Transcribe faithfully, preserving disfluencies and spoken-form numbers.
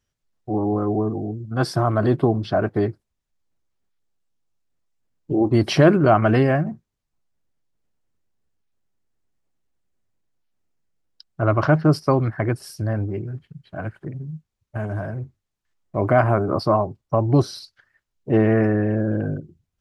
و- و- و- والناس عملته ومش عارف ايه. وبيتشال بعملية يعني. انا بخاف يا اسطى من حاجات السنان دي، مش مش عارف ليه. يعني وجعها بيبقى صعب. طب بص، إيه